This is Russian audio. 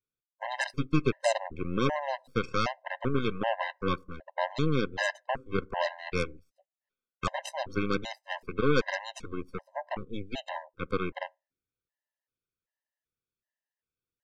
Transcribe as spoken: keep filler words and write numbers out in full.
Земля, США, или классная. И не виртуальная реальность. Взаимодействие с игрой ограничивается звуком и видео, которые